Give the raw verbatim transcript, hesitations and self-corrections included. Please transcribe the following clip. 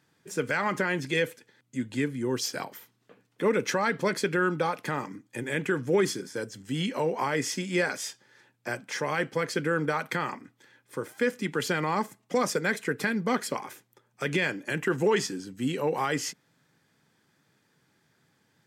It's a Valentine's gift you give yourself. Go to try plexiderm dot com and enter VOICES, that's V O I C E S, at try plexiderm dot com for fifty percent off plus an extra ten bucks off. Again, enter VOICES, V O I C E S.